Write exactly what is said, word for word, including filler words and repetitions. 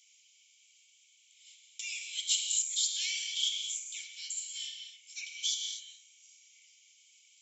очень смешная, жизнь неопасная, хорошая.